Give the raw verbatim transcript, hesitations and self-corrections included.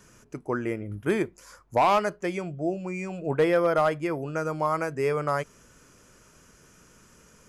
கொள்ளேன் என்று வானத்தையும் பூமியும் உடையவராகிய உன்னதமான தேவனாய்